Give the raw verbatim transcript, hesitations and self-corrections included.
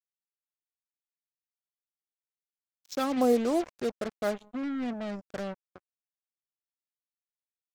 самое легкое прохождение майнкрафта